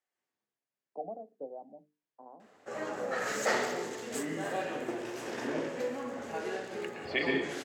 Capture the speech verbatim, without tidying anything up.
¿Cómo rastreamos a...? Sí, sí.